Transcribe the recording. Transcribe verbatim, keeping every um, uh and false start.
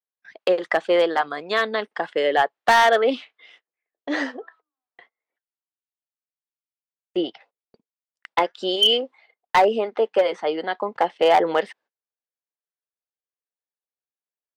el café de la mañana, el café de la tarde. Sí, aquí hay gente que desayuna con café, almuerza